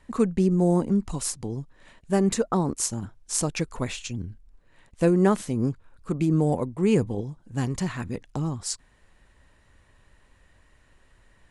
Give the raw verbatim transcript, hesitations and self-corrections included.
could be more impossible than to answer such a question, though nothing could be more agreeable than to have it asked.